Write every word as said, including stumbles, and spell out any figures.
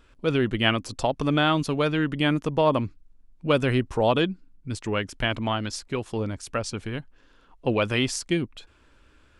Whether he began at the top of the mounds or whether he began at the bottom, whether he prodded, Mister Wegg's pantomime is skillful and expressive here, or whether he scooped.